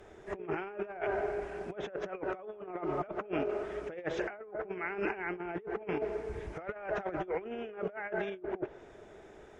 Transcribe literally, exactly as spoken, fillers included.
هذا وستلقون ربكم فيسألكم عن أعمالكم فلا ترجعن بعدي